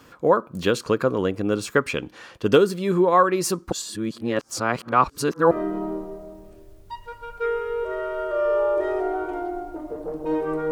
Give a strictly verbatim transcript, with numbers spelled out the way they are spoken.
or just click on the link in the description. To those of you who already support, we can get side opposite their